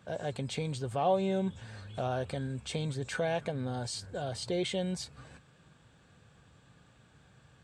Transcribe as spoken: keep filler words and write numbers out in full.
I can change the volume, uh, I can change the track and the uh, stations.